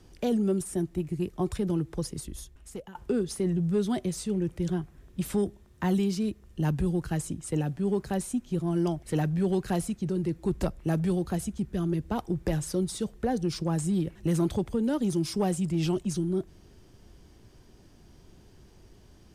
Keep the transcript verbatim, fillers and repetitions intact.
elles-mêmes s'intégrer, entrer dans le processus. C'est à eux, c'est le besoin est sur le terrain. Il faut alléger la bureaucratie. C'est la bureaucratie qui rend lent. C'est la bureaucratie qui donne des quotas. La bureaucratie qui ne permet pas aux personnes sur place de choisir. Les entrepreneurs, ils ont choisi des gens, ils ont...